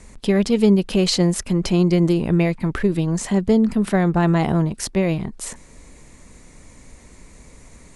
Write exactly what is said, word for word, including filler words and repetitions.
Curative indications contained in the American provings have been confirmed by my own experience.